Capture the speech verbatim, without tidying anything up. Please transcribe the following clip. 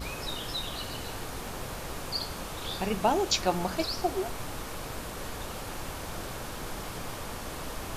Рыбалочка в Махачкале.